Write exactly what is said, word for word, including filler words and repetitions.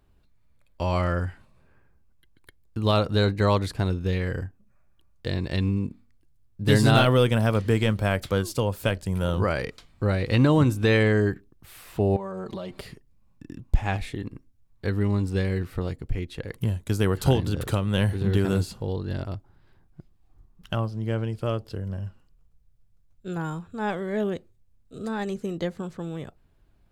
are a lot of, they're they're all just kind of there, and and they're this not, is not really going to have a big impact, but it's still affecting them. Right, right, and no one's there for like passion. Everyone's there for like a paycheck. Yeah, because they were told to come there and do this. Told, yeah. Allison, you have any thoughts or no? No, not really. Not anything different from what